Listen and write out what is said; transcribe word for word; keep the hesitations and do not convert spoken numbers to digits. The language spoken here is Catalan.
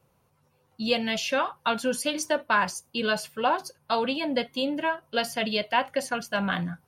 I en això els ocells de pas i les flors haurien de tindre la serietat que se'ls demana.